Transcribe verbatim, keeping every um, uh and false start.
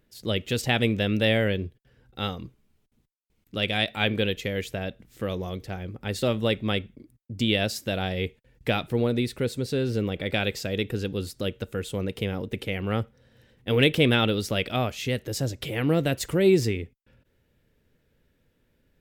like just having them there, and um, like I I'm gonna cherish that for a long time. I still have like my D S that I got for one of these Christmases, and like I got excited because it was like the first one that came out with the camera, and when it came out, it was like, oh shit, this has a camera? That's crazy.